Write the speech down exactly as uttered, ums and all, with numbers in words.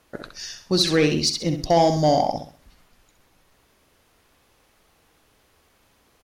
was raised in Pall Mall.